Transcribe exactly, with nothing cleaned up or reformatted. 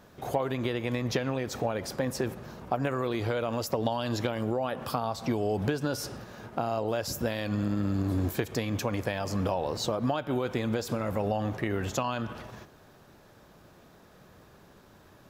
Quoting getting it in, generally it's quite expensive. I've never really heard, unless the line's going right past your business, uh, less than fifteen thousand, twenty thousand dollars. So it might be worth the investment over a long period of time.